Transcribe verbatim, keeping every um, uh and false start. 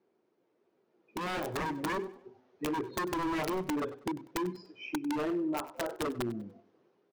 Pierre Rogliot est le second mari de la sculptrice chilienne Marta Colvin.